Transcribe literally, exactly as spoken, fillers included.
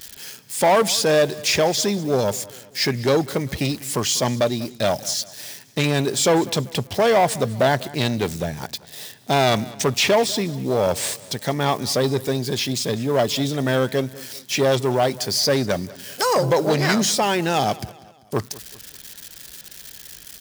Favre said Chelsea Wolfe should go compete for somebody else. And so to, to play off the back end of that, um, for Chelsea Wolfe to come out and say the things that she said, you're right, she's an American. She has the right to say them. Oh, but when well, yeah. you sign up for